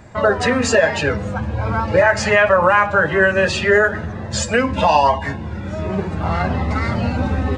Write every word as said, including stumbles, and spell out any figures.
Number two section. We actually have a rapper here this year, Snoop Hogg.